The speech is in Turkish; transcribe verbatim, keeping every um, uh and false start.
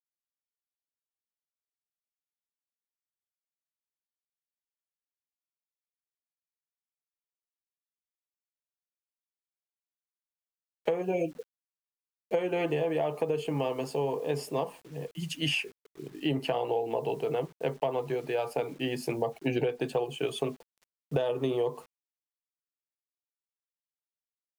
Öyle, öyle. Öyle, öyle ya. Bir arkadaşım var mesela o esnaf. Eee, hiç iş, imkânı olmadı o dönem. Hep bana diyordu, "Ya sen iyisin bak, ücretli çalışıyorsun, derdin yok."